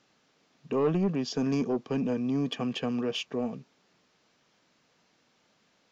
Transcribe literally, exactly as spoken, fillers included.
Dolly recently opened a new Cham Cham restaurant.